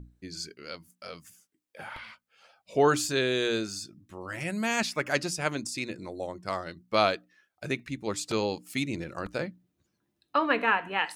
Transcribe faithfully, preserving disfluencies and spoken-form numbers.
of of uh, horses, bran mash. Like I just haven't seen it in a long time, but I think people are still feeding it, aren't they? Oh my God, yes.